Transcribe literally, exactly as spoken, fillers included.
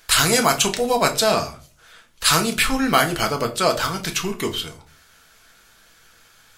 당에 맞춰 뽑아봤자 당이 표를 많이 받아봤자 당한테 좋을 게 없어요.